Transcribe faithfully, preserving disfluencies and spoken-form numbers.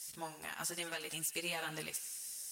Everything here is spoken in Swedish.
många. Alltså det är en väldigt inspirerande lista.